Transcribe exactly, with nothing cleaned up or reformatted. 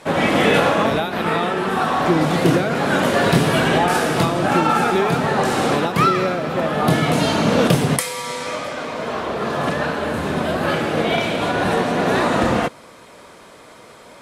là anh hao chủ gì đó anh hao chủ gì để lắp đi